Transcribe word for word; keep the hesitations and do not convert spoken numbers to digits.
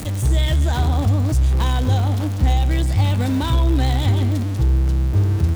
It sizzles. I love Paris every moment.